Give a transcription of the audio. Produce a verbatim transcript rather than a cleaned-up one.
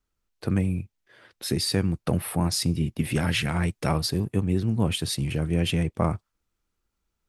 Também, não sei se você é mu- tão fã assim de, de viajar e tal. Eu, eu mesmo gosto, assim. Eu já viajei aí pra,